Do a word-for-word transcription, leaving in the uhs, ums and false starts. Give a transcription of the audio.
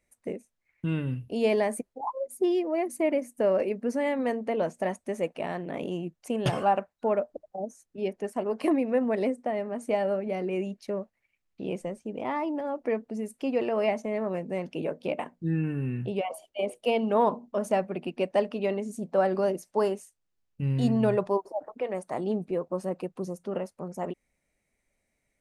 Mm, Y él así, "Ah, sí, voy a hacer esto". Y pues obviamente los trastes se quedan ahí sin lavar por horas. Y esto es algo que a mí me molesta demasiado, ya le he dicho. Y es así de, ay, no, pero pues es que yo lo voy a hacer en el momento en el que yo quiera. mm, Y yo así, de, es que no, o sea, porque qué tal que yo necesito algo después y no mm. lo puedo usar porque no está limpio, cosa que pues es tu responsabilidad.